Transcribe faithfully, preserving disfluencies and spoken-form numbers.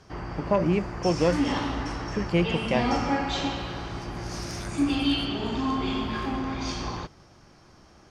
Bu kadar iyi futbolcular Türkiye'ye çok geldi.